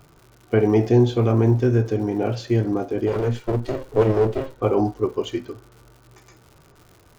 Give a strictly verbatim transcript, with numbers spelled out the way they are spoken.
Permiten solamente determinar si el material es útil o inútil para un propósito.